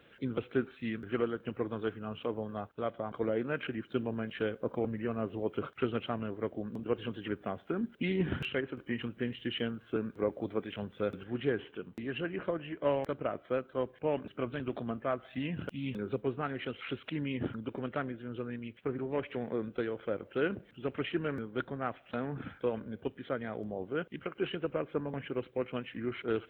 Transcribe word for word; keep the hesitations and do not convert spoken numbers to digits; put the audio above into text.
inwestycji, wieloletnią prognozę finansową na lata kolejne, czyli w tym momencie około miliona złotych przeznaczamy w roku dwa tysiące dziewiętnastym i sześćset pięćdziesiąt pięć tysięcy w roku dwa tysiące dwudziestym. Jeżeli chodzi o tę pracę, to po sprawdzeniu dokumentacji i zapoznaniu się z wszystkimi dokumentami związanymi z prawidłowością tej oferty, zaprosimy wykonawcę do podpisania umowy i praktycznie te prace mogą się rozpocząć już w